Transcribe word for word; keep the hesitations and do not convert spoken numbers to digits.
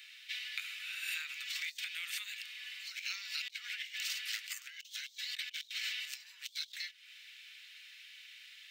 Haven't the police been notified? We're not on duty. The police